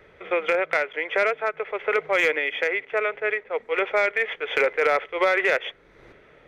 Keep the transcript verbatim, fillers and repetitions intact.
سازراه قزوین کر از حد فاصله پایانه شهید کلانتری تا پل فردیس به صورت رفت و برگشت.